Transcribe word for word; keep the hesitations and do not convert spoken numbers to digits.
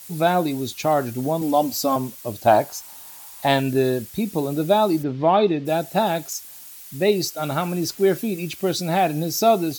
valley was charged one lump sum of tax, and the people in the valley divided that tax based on how many square feet each person had in his sadas